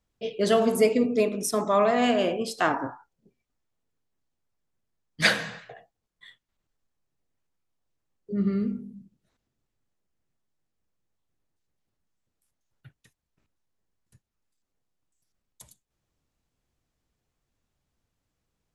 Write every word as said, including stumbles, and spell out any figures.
Eu já ouvi dizer que o tempo de São Paulo é instável. Uhum.